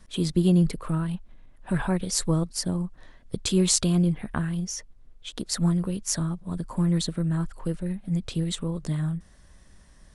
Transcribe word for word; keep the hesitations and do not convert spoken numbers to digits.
She's beginning to cry. Her heart is swelled so, the tears stand in her eyes. She gives one great sob while the corners of her mouth quiver and the tears roll down.